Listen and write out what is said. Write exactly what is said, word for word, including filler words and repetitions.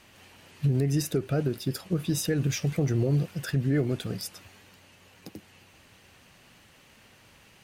Il n'existe pas de titre officiel de champion du monde attribué aux motoristes.